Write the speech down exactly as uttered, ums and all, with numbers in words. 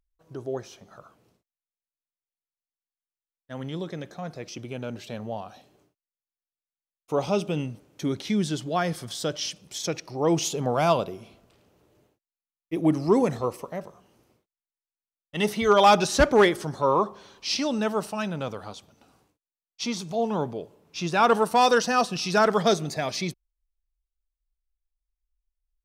divorcing her. Now, when you look in the context, you begin to understand why. For a husband to accuse his wife of such, such gross immorality, it would ruin her forever. And if he were allowed to separate from her, she'll never find another husband. She's vulnerable. She's out of her father's house and she's out of her husband's house. She's